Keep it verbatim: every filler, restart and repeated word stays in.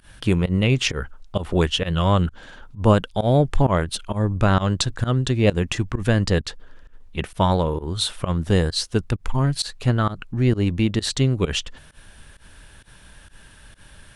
human nature, of which anon, but all parts are bound to come together to prevent it. It follows from this that the parts cannot really be distinguished.